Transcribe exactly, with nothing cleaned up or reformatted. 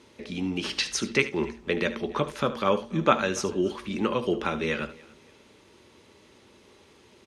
nicht zu decken, wenn der Pro-Kopf-Verbrauch überall so hoch wie in Europa wäre.